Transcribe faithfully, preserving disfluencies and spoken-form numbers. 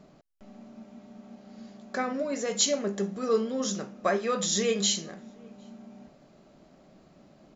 кому и зачем это было нужно поет женщина